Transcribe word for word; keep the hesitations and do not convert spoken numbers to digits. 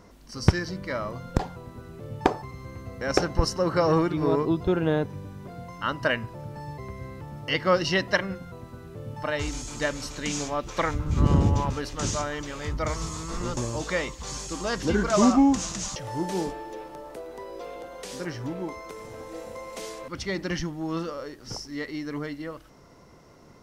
Co jsi říkal? Já jsem poslouchal hudbu. Ulturnet. Antren. Jako, že trn... Prej jdem streamovat trn, no, aby jsme tady měli trn. OK, tohle je příprava. Drž hubu. Drž hubu. Počkej, drž hubu je i druhý díl.